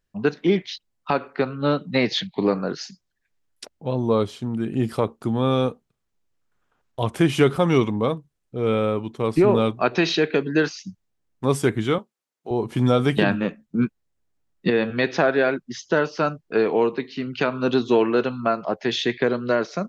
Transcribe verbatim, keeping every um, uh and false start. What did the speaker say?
İlk hakkını ne için kullanırsın? Vallahi şimdi ilk hakkımı ateş yakamıyorum ben. Ee, bu tarz filmler Yok, ateş yakabilirsin. nasıl yakacağım? O filmlerdeki gibi mi? Yani m- e, materyal istersen e, oradaki imkanları zorlarım ben ateş yakarım dersen